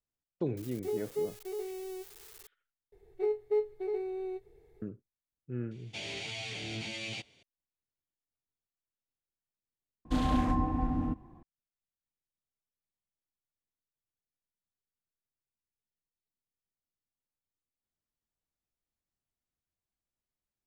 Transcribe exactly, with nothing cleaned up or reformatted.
动静结合。嗯嗯。